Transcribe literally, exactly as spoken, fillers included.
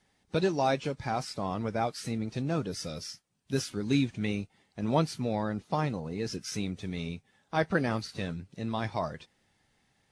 But Elijah passed on without seeming to notice us. This relieved me, and once more and finally, as it seemed to me, I pronounced him in my heart.